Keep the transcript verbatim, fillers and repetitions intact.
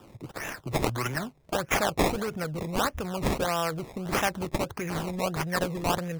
Дурня? Так, це абсолютно дурня, тому що вісімдесят відсотків жінок з нерегулярним